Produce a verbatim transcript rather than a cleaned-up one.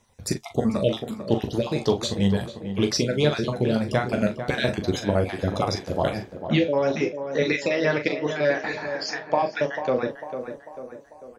Sitten kun on tullut valituksi, niin oliko siinä vielä jonkunlainen käytännön perehdytysvaihe ja karsintavaihe? Joo, eli, eli sen jälkeen kun se, se patentti oli